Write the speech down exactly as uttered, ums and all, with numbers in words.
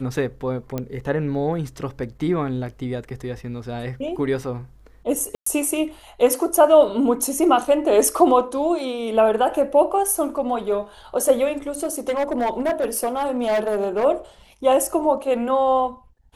no sé, po- po- estar en modo introspectivo en la actividad que estoy haciendo. O sea, es Sí, curioso. es, sí, sí, he escuchado muchísima gente, es como tú y la verdad que pocos son como yo. O sea, yo incluso si tengo como una persona en mi alrededor, ya es como que no.